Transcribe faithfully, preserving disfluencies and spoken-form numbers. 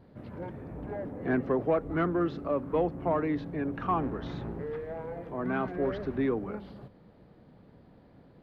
and for what members of both parties in Congress are now forced to deal with.